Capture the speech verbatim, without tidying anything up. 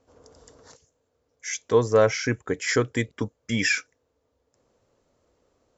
что за ошибка че ты тупишь